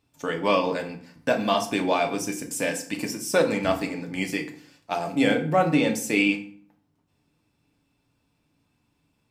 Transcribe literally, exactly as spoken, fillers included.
very well, and that must be why it was a success, because it's certainly nothing in the music. Um, you know, Run D M C